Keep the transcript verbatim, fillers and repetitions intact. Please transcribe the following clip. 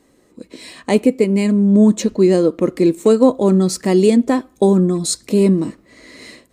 Hay que tener mucho cuidado porque el fuego o nos calienta o nos quema.